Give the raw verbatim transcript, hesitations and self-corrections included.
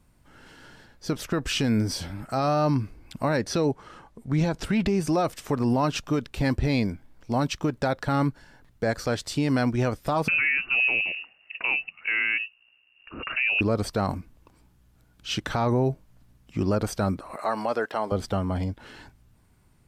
Subscriptions. Um, all right, so we have three days left for the Launch Good campaign. launchgood.com backslash TMM. We have a thousand. You let us down. Chicago, you let us down. Our mother town let us down, Maheen.